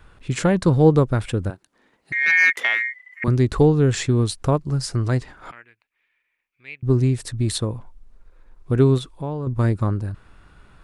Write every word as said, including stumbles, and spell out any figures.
She tried to hold up after that. When they told her she was thoughtless and light-hearted, made believe to be so. But it was all a bygone then.